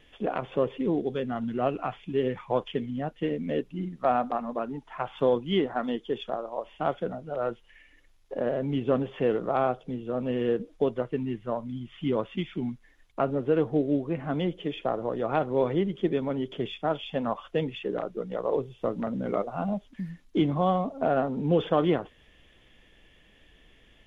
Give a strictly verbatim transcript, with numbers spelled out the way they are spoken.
اساسی حقوق بین‌الملل اصل حاکمیت ملی و بنابراین تساوی همه کشورها صرف نظر از میزان ثروت، میزان قدرت نظامی، سیاسیشون، از نظر حقوقی همه کشورها یا هر واحدی که به عنوان یک کشور شناخته میشه در دنیا و عضو سازمان ملل هست، اینها مساوی هست.